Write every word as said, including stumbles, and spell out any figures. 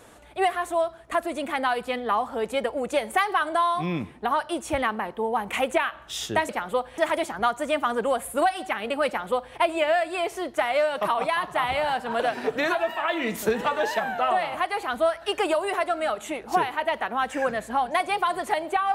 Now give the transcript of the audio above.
因为他说他最近看到一间劳合街的物件，三房的哦，嗯，然后一千两百多万开价，是，但是讲说，这他就想到这间房子如果十位一讲，一定会讲说，哎呀，夜市宅啊，烤鸭宅啊什么的，连他的发语词他都想到，对，他就想说一个犹豫他就没有去，后来他再打电话去问的时候，那间房子成交了。